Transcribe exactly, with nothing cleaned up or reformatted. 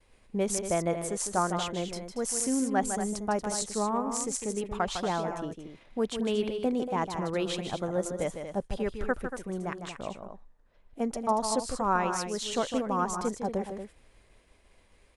Miss Bennet's astonishment was soon lessened by the strong sisterly partiality which made any admiration of Elizabeth appear perfectly natural, and all surprise was shortly lost in other